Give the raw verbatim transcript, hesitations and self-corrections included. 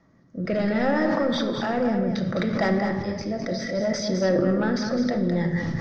Granada, con su área metropolitana, es la tercera ciudad más contaminada.